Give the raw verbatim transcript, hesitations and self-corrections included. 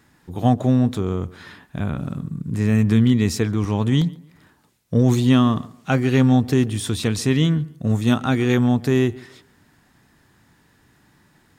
grands comptes euh, euh, des années deux mille et celles d'aujourd'hui, on vient agrémenter du social selling, on vient agrémenter